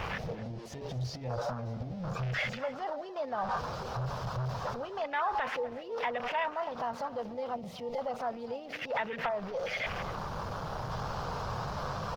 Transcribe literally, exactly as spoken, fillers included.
C'est aussi à cent mille. Je veux dire oui, mais non. Oui, mais non, parce que oui, elle a clairement l'intention de devenir undisputed de cent huit livres, puis elle veut le faire vite.